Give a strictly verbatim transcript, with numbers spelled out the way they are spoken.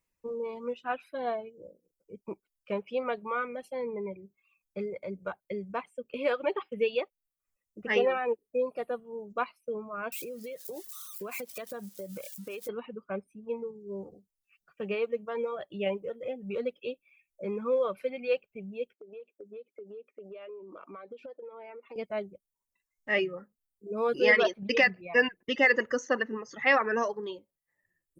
إن مش عارفة، كان في مجموعة مثلًا من ال ال الب البحث وك هي أغنية تحفيزية، بتتكلم أيوه. عن اتنين كتبوا بحث وما أعرفش إيه وزهقوا، وواحد كتب ب بقية الواحد وخمسين و فجايب لِك بقى إن هو يعني بيقول إيه، بيقول لِك إيه، إن هو فضل يكتب، يكتب، يكتب، يكتب، يكتب يعني ما ما عندوش وقت إن هو يعمل حاجة تانية. أيوه. إن هو طول يعني الوقت دي كانت بيكتب يعني. دي كانت القصة اللي في المسرحية وعملوها أغنية.